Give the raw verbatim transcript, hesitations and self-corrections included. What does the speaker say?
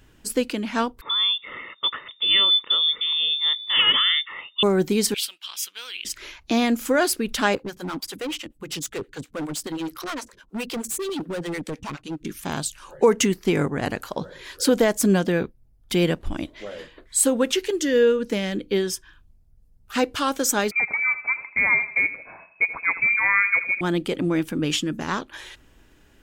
They can help. Or these are some possibilities. And for us, we tie it with an observation, which is good because when we're sitting in class, we can see whether they're talking too fast or too theoretical. So that's another data point. Right. So what you can do then is hypothesize what you want to get more information about.